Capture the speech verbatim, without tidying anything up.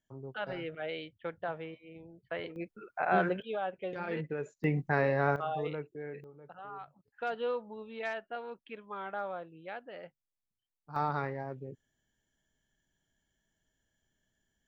हम लोग का। अरे भाई छोटा भीम सही बिल्कुल अलग ही बात कर क्या तुमने। इंटरेस्टिंग था यार, भाई ढोलक ढोलक हाँ फेल। उसका जो मूवी आया था वो किरमाड़ा वाली याद है। हाँ हाँ याद है।